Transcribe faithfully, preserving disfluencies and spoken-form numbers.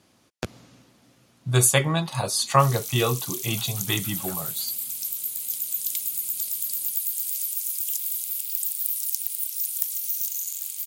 The segment has strong appeal to aging baby boomers.